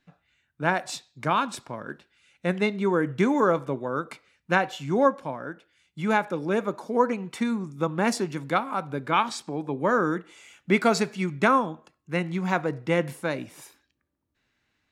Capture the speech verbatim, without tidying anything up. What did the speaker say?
That's God's part. And then you are a doer of the work. That's your part. You have to live according to the message of God, the gospel, the word, because if you don't, then you have a dead faith.